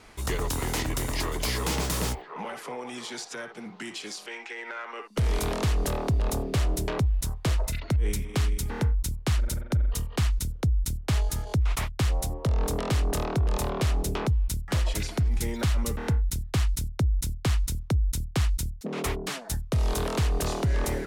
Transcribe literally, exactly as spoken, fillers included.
Get up and leave and enjoy the show. My phone is just tapping, bitches thinking I'm a baby. Bitches thinking I'm a baby.